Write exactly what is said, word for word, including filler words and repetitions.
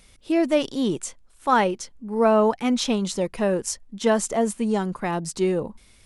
Here they eat, fight, grow, and change their coats, just as the young crabs do.